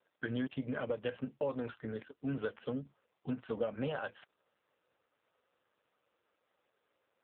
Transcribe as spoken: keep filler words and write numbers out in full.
benötigen aber dessen ordnungsgemäße Umsetzung und sogar mehr als